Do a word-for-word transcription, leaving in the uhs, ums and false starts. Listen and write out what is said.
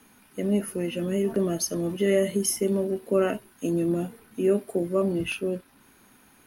yamwifurije amahirwe masa mubyo yahisemo gukora nyuma yo kuva mwishuri